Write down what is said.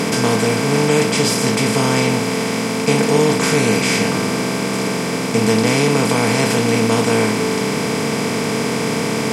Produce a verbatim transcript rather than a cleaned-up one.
Mother who nurtures the divine in all creation, in the name of our Heavenly Mother,